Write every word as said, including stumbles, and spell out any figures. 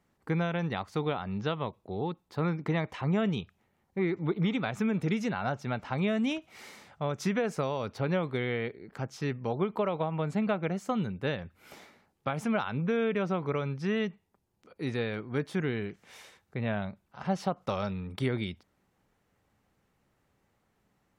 그날은 약속을 안 잡았고 저는 그냥 당연히 미리 말씀은 드리진 않았지만 당연히 어, 집에서 저녁을 같이 먹을 거라고 한번 생각을 했었는데 말씀을 안 드려서 그런지 이제 외출을 그냥 하셨던 기억이